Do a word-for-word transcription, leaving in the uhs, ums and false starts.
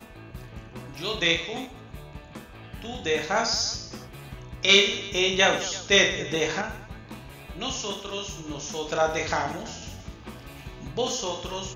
Yo dejo, tú dejas, él, ella, usted deja, nosotros, nosotras dejamos, vosotros,